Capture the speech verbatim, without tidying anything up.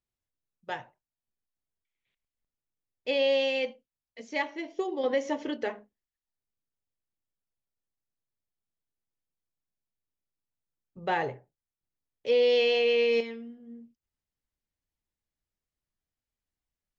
Vale. Eh, ¿se hace zumo de esa fruta? Vale. Eh,